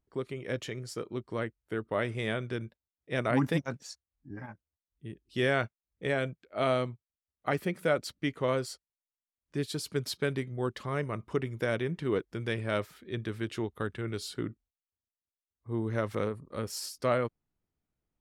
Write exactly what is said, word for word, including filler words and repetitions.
looking etchings that look like they're by hand. And, and I think, that's, yeah, yeah. And, um, I think that's because they've just been spending more time on putting that into it than they have individual cartoonists who, who have a, a style